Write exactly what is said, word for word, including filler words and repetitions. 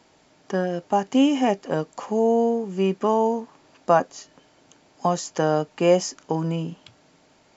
the party had A cool vibe but was the guests only